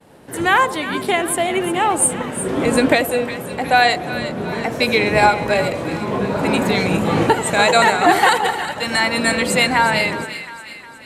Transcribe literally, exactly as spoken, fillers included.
It's magic. You can't say anything else. It was impressive. I thought I figured it out, but then he threw me, so I don't know. Then I didn't understand how it